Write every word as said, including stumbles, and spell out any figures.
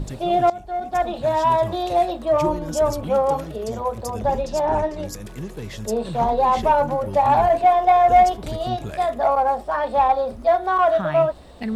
Hero to Darshali, Jom Jom Jom, Hero to Darshali, Ishaya Babu Darshali, Kita Dora Sajalis, Jonor.